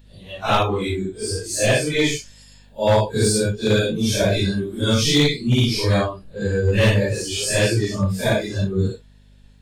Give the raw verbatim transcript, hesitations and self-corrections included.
állapotban lévő közötti szerződés, a között nincs feltétlenül különbség, nincs olyan rendelkezés a szerződésben, ami feltétlenül